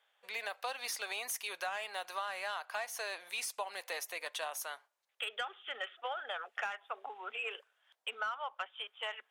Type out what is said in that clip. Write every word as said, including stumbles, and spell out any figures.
bili na prvi slovenski oddaji na dva ja. Kaj se vi spomnite iz tega časa? Kaj dosti se ne spomnim, kaj so govorili. Imamo pa sicer